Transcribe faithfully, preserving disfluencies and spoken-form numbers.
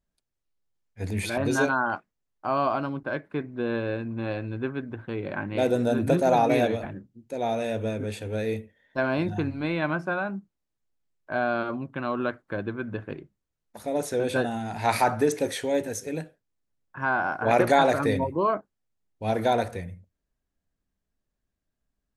انت مش لان هتحجزها؟ انا اه انا متاكد آه، ان ان ديفيد دخيا لا، يعني ده ده انت اتقل بنسبه عليا كبيره بقى، يعني اتقل عليا بقى يا باشا بقى ايه. آه. ثمانين في المية مثلا. آه ممكن اقول لك ديفيد دخيا. خلاص يا باشا، انت انا هحدث لك شوية اسئلة ه- وهرجع هتبحث لك عن تاني، الموضوع. وهرجع لك تاني.